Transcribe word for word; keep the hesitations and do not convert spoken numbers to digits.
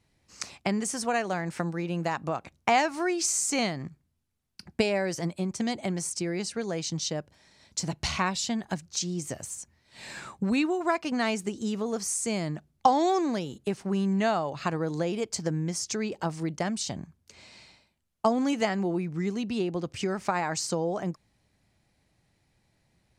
And this is what I learned from reading that book. Every sin bears an intimate and mysterious relationship to the passion of Jesus. We will recognize the evil of sin only if we know how to relate it to the mystery of redemption. Only then will we really be able to purify our soul and